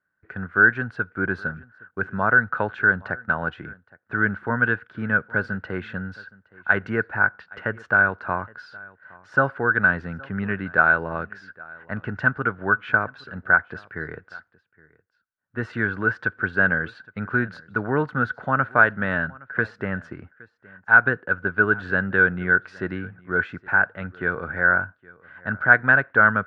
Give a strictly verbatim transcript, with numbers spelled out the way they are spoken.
Convergence of Buddhism with Modern Culture and Technology through informative keynote presentations, idea-packed TED-style talks, self-organizing community dialogues, and contemplative workshops and practice periods. This year's list of presenters includes the world's most quantified man, Chris Dancy, abbot of the Village Zendo in New York City, Roshi Pat Enkyo O'Hara, and pragmatic Dharma